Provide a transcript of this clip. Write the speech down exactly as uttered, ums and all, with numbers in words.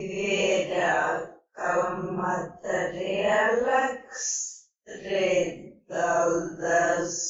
Era com material extret del des